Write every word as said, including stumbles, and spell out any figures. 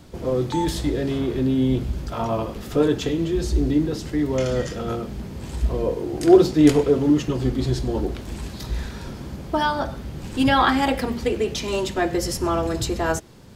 Uh, do you see any any uh, further changes in the industry? Where uh, uh, what is the evolution of your business model? Well, you know, I had to completely change my business model in two thousand.